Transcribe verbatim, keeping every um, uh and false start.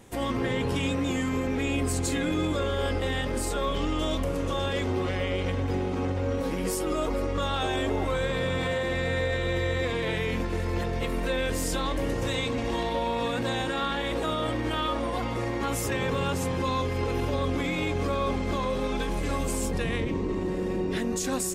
For making you means to an end, so look my way, please look my way. And if there's something more that I don't know, I'll save us both before we grow old. If you'll stay and just